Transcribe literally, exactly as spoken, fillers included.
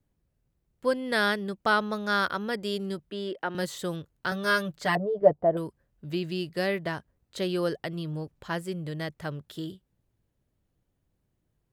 ꯄꯨꯟꯅ ꯅꯨꯄꯥ ꯃꯉꯥ ꯑꯃꯗꯤ ꯑꯃꯁꯨꯡ ꯑꯉꯥꯡ ꯆꯅꯤꯒ ꯇꯔꯨꯛ ꯕꯤꯕꯤꯒꯔꯗ ꯆꯌꯣꯜ ꯑꯅꯤꯃꯨꯛ ꯐꯥꯖꯤꯟꯗꯨꯅ ꯊꯝꯈꯤ꯫